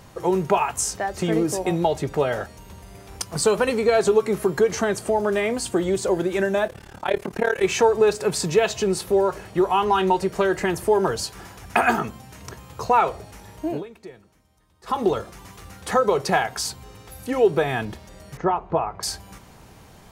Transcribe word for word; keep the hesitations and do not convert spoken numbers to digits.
their own bots That's to use cool. in multiplayer. So if any of you guys are looking for good Transformer names for use over the internet, I have prepared a short list of suggestions for your online multiplayer Transformers. Clout, hmm. LinkedIn, Tumblr, TurboTax, Fuel Band, Dropbox,